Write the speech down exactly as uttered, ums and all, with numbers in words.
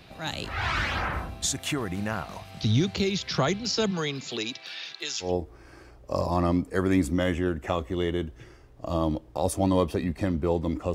Right. Security Now. The U K's Trident submarine fleet is uh, on them. Everything's measured, calculated. Um, also on the website, you can build them custom.